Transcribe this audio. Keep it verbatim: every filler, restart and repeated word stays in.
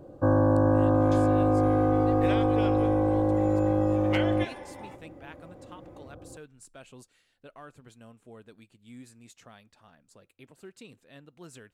And I'm done with it. America? It makes me think back on the topical episodes and specials that Arthur was known for that we could use in these trying times, like April thirteenth and the blizzard,